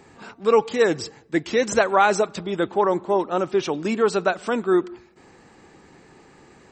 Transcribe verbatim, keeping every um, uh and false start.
little kids, the kids that rise up to be the quote unquote unofficial leaders of that friend group,